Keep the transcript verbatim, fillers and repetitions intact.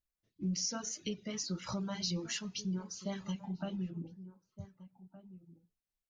Une sauce épaisse au fromage et aux champignons sert d'accompagnement.